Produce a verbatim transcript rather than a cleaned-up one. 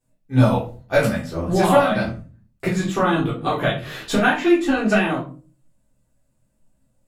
No, I don't think so. It's Why? just random. Because it's random. Okay. So it actually turns out